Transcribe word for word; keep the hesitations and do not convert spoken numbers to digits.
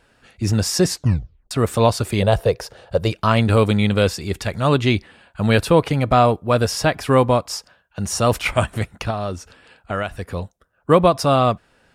He's an assistant professor of philosophy and ethics at the Eindhoven University of Technology, and we are talking about whether sex robots and self-driving cars are ethical. Robots are